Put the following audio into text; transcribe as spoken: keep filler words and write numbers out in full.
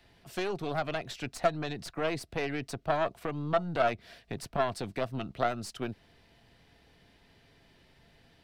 Field will have an extra ten minutes grace period to park from Monday. It's part of government plans to